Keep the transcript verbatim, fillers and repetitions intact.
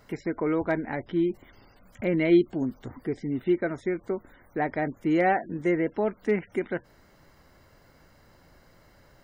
que se colocan aquí N I puntos, que significa, ¿no es cierto?, la cantidad de deportes que